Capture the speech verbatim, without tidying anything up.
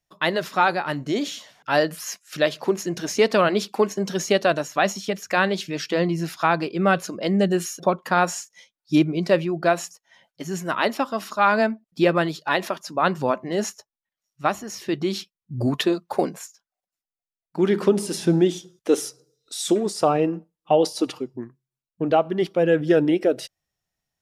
Eine Frage an dich, als vielleicht Kunstinteressierter oder nicht Kunstinteressierter, das weiß ich jetzt gar nicht. Wir stellen diese Frage immer zum Ende des Podcasts, jedem Interviewgast. Es ist eine einfache Frage, die aber nicht einfach zu beantworten ist. Was ist für dich gute Kunst? Gute Kunst ist für mich, das So-Sein auszudrücken. Und da bin ich bei der Via Negativa.